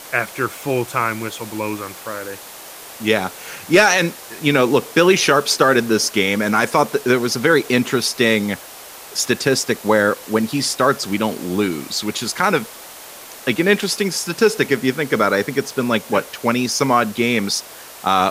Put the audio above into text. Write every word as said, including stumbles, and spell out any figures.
after full-time whistle blows on Friday. Yeah. Yeah, and, you know, look, Billy Sharp started this game, and I thought that there was a very interesting statistic where when he starts, we don't lose, which is kind of like an interesting statistic if you think about it. I think it's been like, what, twenty some odd games uh,